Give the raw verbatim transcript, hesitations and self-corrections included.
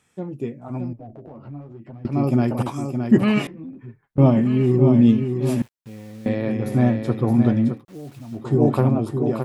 見て、あの、もうここは必ず行かないといけないと、いけないと、はい、いうふうに、えーですね、ちょっと本当に大きな目標を必ずクリア